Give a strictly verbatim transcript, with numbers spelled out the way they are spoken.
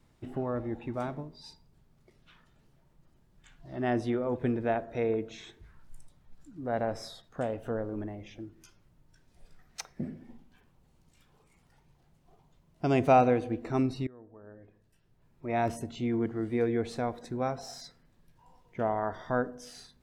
Four of your pew Bibles. And as you open to that page, let us pray for illumination. Heavenly Father, as we come to your word, we ask that you would reveal yourself to us, draw our hearts